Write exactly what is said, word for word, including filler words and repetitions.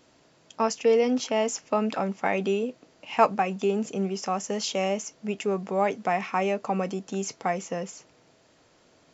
Australian shares firmed on Friday helped by gains in resources shares which were buoyed by higher commodities prices